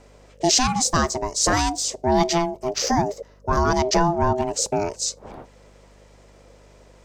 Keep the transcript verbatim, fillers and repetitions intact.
He shared his thoughts about science, religion, and truth while on the Joe Rogan Experience.